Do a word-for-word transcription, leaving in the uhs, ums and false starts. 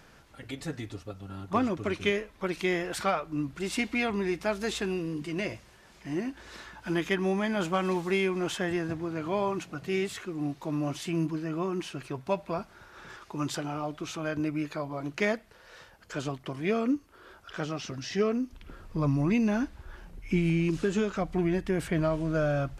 En quin sentit us van donar? Bueno, perquè, perquè, esclar, en principi els militars deixen diner. Eh? En aquest moment es van obrir una sèrie de bodegons petits, com, com els cinc bodegons aquí al poble, començant a l'Alto Salet n'hi havia Cal Blanquet, a Casa el Torrión, a Casa Asunción, la Molina, i em penso que Cal Plominet també feien alguna cosa de